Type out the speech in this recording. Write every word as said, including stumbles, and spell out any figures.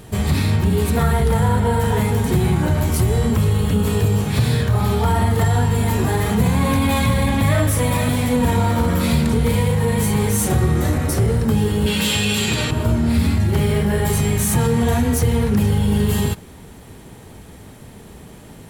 He's my lover and dearer to me. Oh, I love him, my man, I'm saying no. Delivers his soul unto me. Delivers his soul unto me.